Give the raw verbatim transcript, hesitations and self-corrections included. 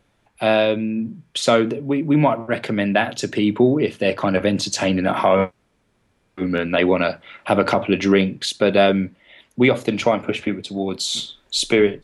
Um, so we, we might recommend that to people if they're kind of entertaining at home and they want to have a couple of drinks. But um, we often try and push people towards spirits